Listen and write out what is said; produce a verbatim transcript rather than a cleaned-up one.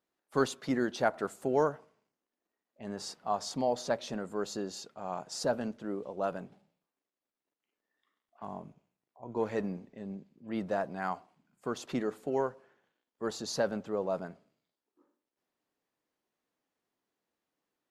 First Peter chapter four, and this uh, small section of verses uh, seven through eleven. Um, I'll go ahead and, and read that now. First Peter four, verses seven through eleven.